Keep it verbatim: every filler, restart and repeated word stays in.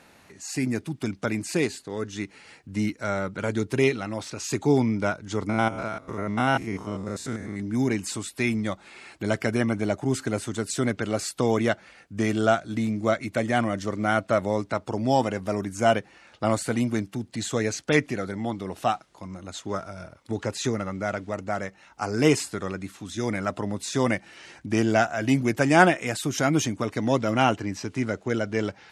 segna tutto il palinsesto oggi di uh, Radio tre, la nostra seconda giornata programmatica, il Miure, il sostegno dell'Accademia della Crusca e l'Associazione per la Storia della Lingua Italiana, una giornata volta a promuovere e valorizzare la nostra lingua in tutti i suoi aspetti. Radio del Mondo lo fa con la sua uh, vocazione ad andare a guardare all'estero la diffusione e la promozione della lingua italiana, e associandoci in qualche modo a un'altra iniziativa, quella del